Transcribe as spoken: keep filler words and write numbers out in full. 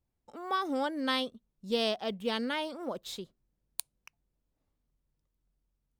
mma hɔn nan yɛ aduanan nwɔtwe.